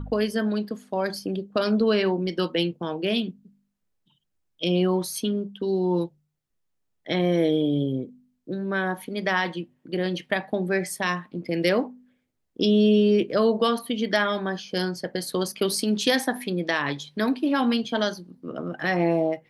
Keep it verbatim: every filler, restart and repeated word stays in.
coisa muito forte, assim, que quando eu me dou bem com alguém, eu sinto é, uma afinidade grande para conversar, entendeu? E eu gosto de dar uma chance a pessoas que eu senti essa afinidade. Não que realmente elas é,